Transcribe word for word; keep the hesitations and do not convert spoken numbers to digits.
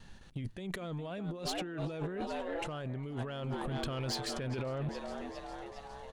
You think I'm Limebluster Levers, trying to move around Quintana's extended arm?